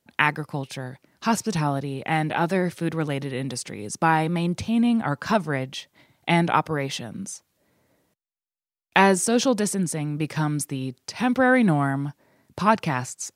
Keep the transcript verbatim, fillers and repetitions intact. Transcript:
agriculture, hospitality, and other food-related industries by maintaining our coverage and operations. As social distancing becomes the temporary norm, podcasts